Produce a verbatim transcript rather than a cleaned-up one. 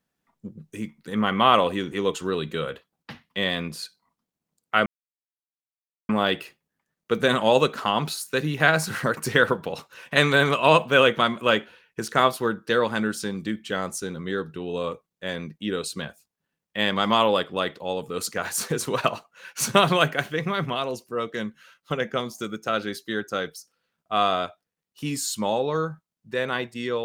he in my model, he he looks really good. And I'm like, but then all the comps that he has are terrible. And then all they like my like his comps were Darrell Henderson, Duke Johnson, Amir Abdullah, and Ito Smith. And my model like liked all of those guys as well. So I'm like, I think my model's broken when it comes to the Tyjae Spear types. Uh, he's smaller than ideal.